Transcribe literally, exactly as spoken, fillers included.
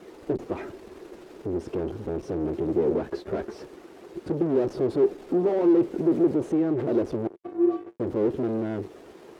Risken den som ligger Wax Tracks. Tobias har så vanligt lite sen, eller så som förut, men